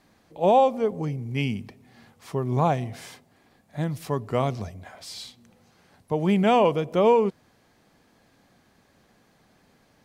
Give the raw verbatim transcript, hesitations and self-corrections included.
all that we need for life and for godliness. But we know that those